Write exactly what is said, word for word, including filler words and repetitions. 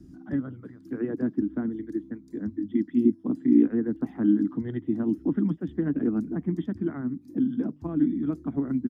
ايضا المريض في عيادات الفاميلي ميديسن في عند الجي بي وفي عيادات صحه الكوميونتي هيلث وفي المستشفيات ايضا. لكن بشكل عام الاطفال يلقحوا عند